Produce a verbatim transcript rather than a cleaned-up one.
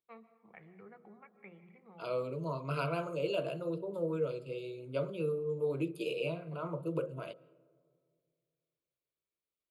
Ừm, bệnh tụi nó cũng mắc tiền thế mồ. Ừ, đúng rồi, mà thật ra mình nghĩ là đã nuôi thú nuôi rồi thì giống như nuôi đứa trẻ á, nó mà cứ bệnh hoạn